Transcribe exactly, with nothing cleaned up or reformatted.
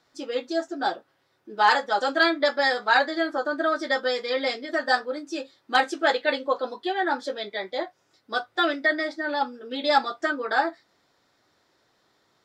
Wait చేస్తున్నారు. భారత స్వతంత్రానికి డెబ్బై భారతదేశానికి స్వతంత్రం వచ్చి డెబ్బై ఐదు ఏళ్ళు అయింది. అసలు దాని గురించి మర్చిపోయారు. ఇక్కడ ఇంకొక ముఖ్యమైన అంశం ఏంటంటే మొత్తం ఇంటర్నేషనల్ మీడియా మొత్తం కూడా